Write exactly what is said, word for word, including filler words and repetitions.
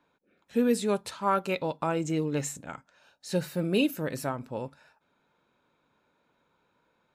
Who is your target or ideal listener? So for me, for example,